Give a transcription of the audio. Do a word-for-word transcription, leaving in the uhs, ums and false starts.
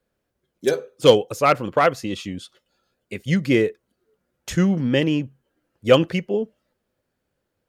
Yep. So aside from the privacy issues, if you get too many young people